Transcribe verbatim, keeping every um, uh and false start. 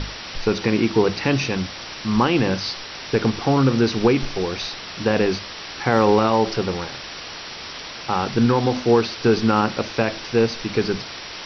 So it's going to equal a tension minus the component of this weight force that is parallel to the ramp. Uh, the normal force does not affect this because it's